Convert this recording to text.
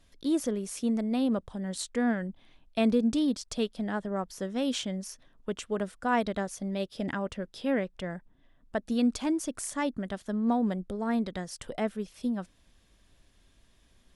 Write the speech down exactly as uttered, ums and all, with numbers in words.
easily seen the name upon her stern, and indeed taken other observations which would have guided us in making out her character, but the intense excitement of the moment blinded us to everything of